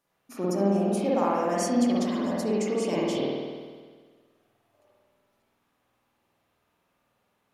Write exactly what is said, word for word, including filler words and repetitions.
辅则您确保了新球场的最初选址。